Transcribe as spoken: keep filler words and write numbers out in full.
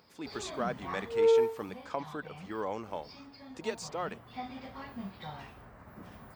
Prescribed you medication from the comfort of your own home. To get started,